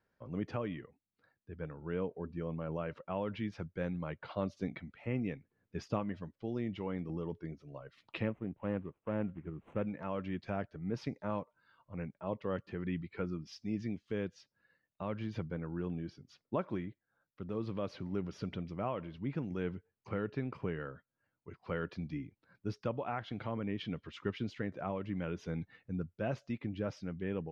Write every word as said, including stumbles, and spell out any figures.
Let me tell you, they've been a real ordeal in my life. Allergies have been my constant companion. They stop me from fully enjoying the little things in life, canceling plans with friends because of a sudden allergy attack, to missing out on an outdoor activity because of the sneezing fits. Allergies have been a real nuisance. Luckily, for those of us who live with symptoms of allergies, we can live Claritin Clear with Claritin D. This double action combination of prescription strength allergy medicine and the best decongestant available